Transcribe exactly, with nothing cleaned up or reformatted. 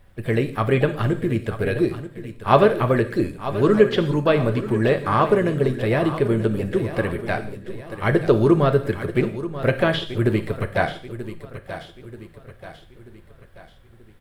களை அவரிடம் அனுப்பி வைத்த பிறகு அவர் அவளுக்கு ஒரு லட்சம் ரூபாய் மதிப்புள்ள ஆபரணங்களை தயாரிக்க வேண்டும் என்று உத்தரவிட்டார். அடுத்த ஒரு மாதத்திற்கு பின் பிரகாஷ் விடுவிக்கப்பட்டார்.